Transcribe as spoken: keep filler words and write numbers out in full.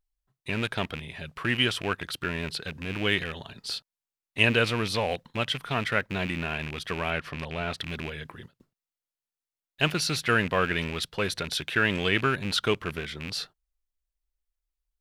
and the company had previous work experience at Midway Airlines, and as a result, much of Contract ninety-nine was derived from the last Midway agreement. Emphasis during bargaining was placed on securing labor and scope provisions,